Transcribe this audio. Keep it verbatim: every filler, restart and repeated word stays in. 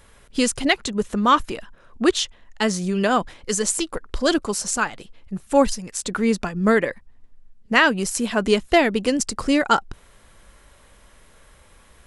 He is connected with the Mafia, which, as you know, is a secret political society, enforcing its degrees by murder. Now you see how the affair begins to clear up.